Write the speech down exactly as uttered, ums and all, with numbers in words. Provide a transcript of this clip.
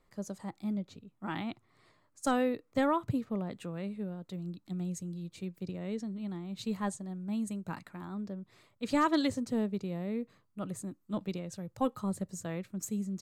because of her energy, right? So there are people like Joy who are doing amazing YouTube videos, and, you know, she has an amazing background. And if you haven't listened to her video, not listen, not video, sorry, podcast episode from season